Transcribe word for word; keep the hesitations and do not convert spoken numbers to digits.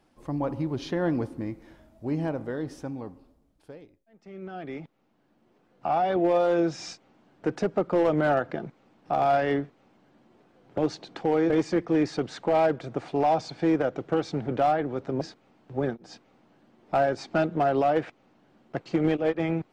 From what he was sharing with me, we had a very similar faith. In nineteen ninety, I was the typical American. I, most toys basically subscribed to the philosophy that the person who died with the most wins. I had spent my life accumulating